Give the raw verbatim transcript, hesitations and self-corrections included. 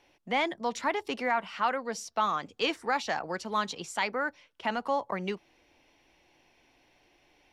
Then they'll try to figure out how to respond if Russia were to launch a cyber, chemical, or nuclear